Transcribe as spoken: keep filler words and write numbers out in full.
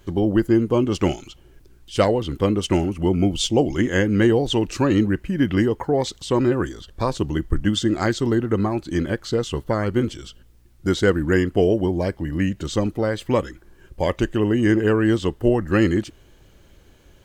within thunderstorms. Showers and thunderstorms will move slowly and may also train repeatedly across some areas, possibly producing isolated amounts in excess of five inches. This heavy rainfall will likely lead to some flash flooding, particularly in areas of poor drainage